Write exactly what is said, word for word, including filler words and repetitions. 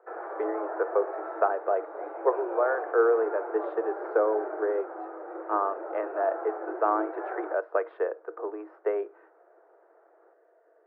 experience the folks who side bike or who learn early that this shit is so rigged um, and that it's designed to treat us like shit. The police state